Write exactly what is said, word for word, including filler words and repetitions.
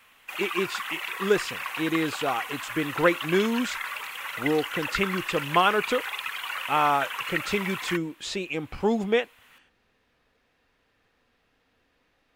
it, it's it, listen, it is. Uh, it's been great news. We'll continue to monitor, uh, continue to see improvement.